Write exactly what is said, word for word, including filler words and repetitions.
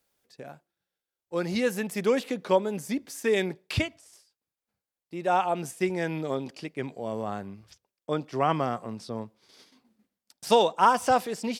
Ja. Und hier sind sie durchgekommen, siebzehn Kids, die da am Singen und Klick im Ohr waren und Drummer und so. So, Asaf ist nicht